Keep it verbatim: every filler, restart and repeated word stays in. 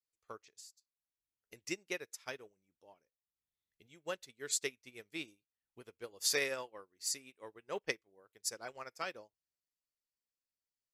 purchased and didn't get a title when you bought it, and you went to your state D M V with a bill of sale or a receipt or with no paperwork and said, I want a title,